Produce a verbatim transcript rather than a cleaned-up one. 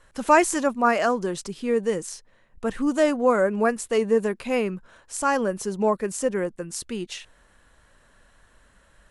Suffice it of my elders to hear this, but who they were and whence they thither came, silence is more considerate than speech.